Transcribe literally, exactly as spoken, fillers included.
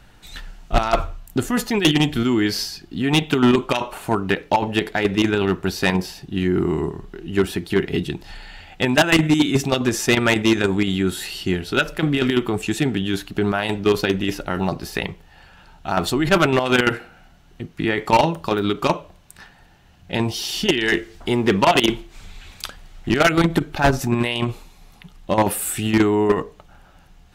Uh, the first thing that you need to do is you need to look up for the object I D that represents your, your secure agent. And that I D is not the same I D that we use here. So that can be a little confusing, but just keep in mind those I Ds are not the same. Uh, so we have another A P I call, call it lookup. And here in the body, you are going to pass the name of your